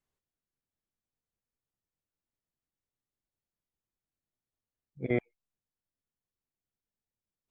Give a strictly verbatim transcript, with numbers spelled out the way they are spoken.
مم.